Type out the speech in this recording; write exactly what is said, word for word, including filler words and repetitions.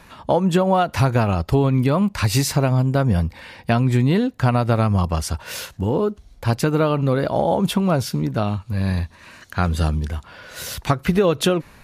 엄정화 다가라, 도원경 다시 사랑한다면, 양준일 가나다라 마바사. 뭐 다짜 들어가는 노래 엄청 많습니다. 네, 감사합니다. 박 피디 어쩔